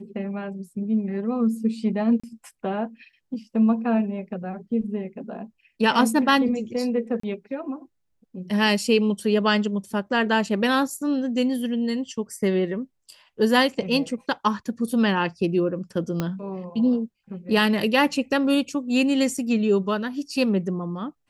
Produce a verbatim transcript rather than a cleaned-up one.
sevmez misin bilmiyorum ama sushi'den tut da işte makarnaya kadar, pizzaya kadar. Ya Yani aslında Türk ben yemeklerini de tabii yapıyor ama. Hı. her şey mutlu yabancı mutfaklar daha şey. Ben aslında deniz ürünlerini çok severim. Özellikle en Evet. çok da ahtapotu merak ediyorum tadını. Oo, Bilmiyorum. tabii. Yani gerçekten böyle çok yenilesi geliyor bana. Hiç yemedim ama.